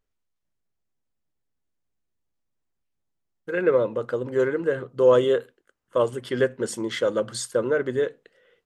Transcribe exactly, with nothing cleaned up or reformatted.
Görelim abi, bakalım görelim de doğayı fazla kirletmesin inşallah bu sistemler. Bir de